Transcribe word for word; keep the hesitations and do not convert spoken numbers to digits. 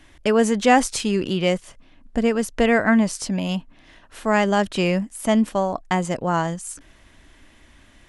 It was a jest to you, Edith, but it was bitter earnest to me, for I loved you, sinful as it was.